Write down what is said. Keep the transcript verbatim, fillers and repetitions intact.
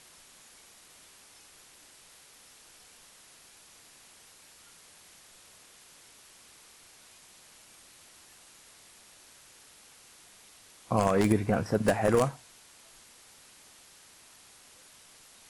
اه يجري كده، تصدق حلوة.